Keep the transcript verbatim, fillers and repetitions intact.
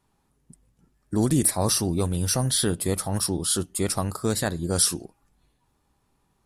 芦地草属又名双翅蕨床属是蕨床科下的一个属。